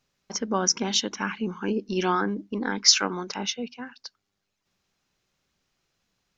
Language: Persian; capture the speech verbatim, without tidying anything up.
هیئت بازگشت تحریم‌های ایران این عکس را منتشر کرد.